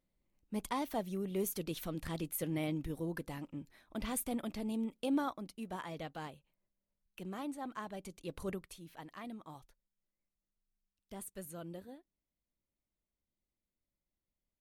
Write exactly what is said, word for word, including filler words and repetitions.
Mit AlphaView löst du dich vom traditionellen Bürogedanken und hast dein Unternehmen immer und überall dabei. Gemeinsam arbeitet ihr produktiv an einem Ort. Das Besondere?